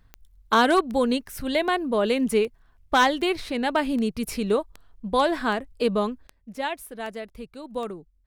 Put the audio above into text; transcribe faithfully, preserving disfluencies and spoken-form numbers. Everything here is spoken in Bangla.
আরব বণিক সুলেমান বলেন যে, পালদের সেনাবাহিনীটি ছিল বলহার এবং জার্‌স রাজার থেকেও বড়।